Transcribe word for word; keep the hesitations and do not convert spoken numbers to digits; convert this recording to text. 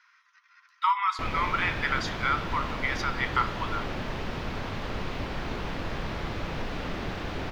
Toma su nombre de la ciudad portuguesa de Ajuda.